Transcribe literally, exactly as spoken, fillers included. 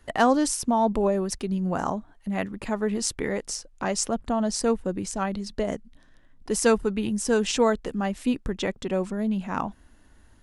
The eldest small boy was getting well, and had recovered his spirits. I slept on a sofa beside his bed, the sofa being so short that my feet projected over anyhow.